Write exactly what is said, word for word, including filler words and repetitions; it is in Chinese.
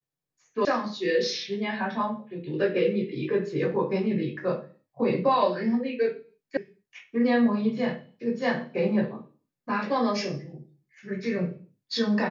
上学十年寒窗苦读的给你的一个结果，给你的一个回报了，然后那个十年磨一剑，这个剑给你了，拿放到手中，是不是这种这种感？